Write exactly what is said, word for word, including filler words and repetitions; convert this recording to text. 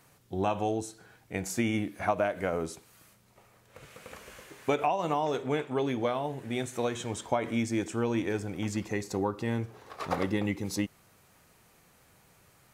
levels and see how that goes. But all in all, it went really well. The installation was quite easy. It really is an easy case to work in. Um, again, you can see